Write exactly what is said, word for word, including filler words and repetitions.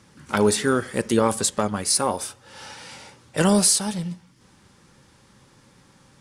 I was here at the office by myself, and all of a sudden,